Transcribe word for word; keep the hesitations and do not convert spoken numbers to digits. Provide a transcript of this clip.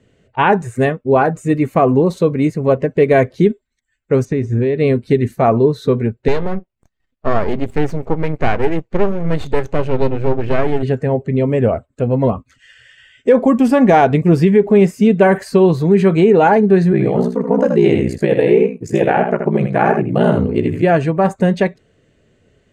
Hades, né? O Hades, ele falou sobre isso. Eu vou até pegar aqui para vocês verem o que ele falou sobre o tema. Ó, ele fez um comentário. Ele provavelmente deve estar jogando o jogo já e ele já tem uma opinião melhor. Então vamos lá. Eu curto o Zangado. Inclusive eu conheci Dark Souls um e joguei lá em dois mil e onze por conta dele. Esperei zerar para comentar e, mano, ele viajou bastante aqui.